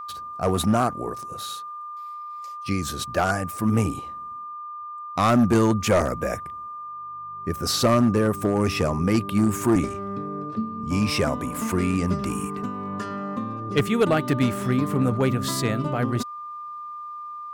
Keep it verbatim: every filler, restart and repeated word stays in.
I was not worthless. Jesus died for me. I'm Bill Jarabek. If the Son therefore shall make you free, ye shall be free indeed. If you would like to be free from the weight of sin by receiving